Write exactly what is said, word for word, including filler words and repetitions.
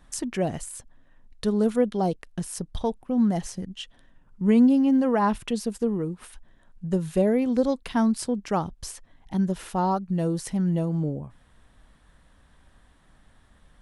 This address, delivered like a sepulchral message, ringing in the rafters of the roof, the very little counsel drops, and the fog knows him no more.